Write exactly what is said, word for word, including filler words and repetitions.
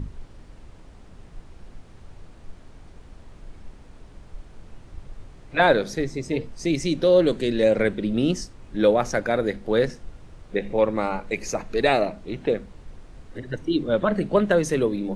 Claro, sí, sí, sí. Sí, sí, todo lo que le reprimís lo va a sacar después de forma exasperada, ¿viste? Es así. Aparte, ¿cuántas veces lo vimos?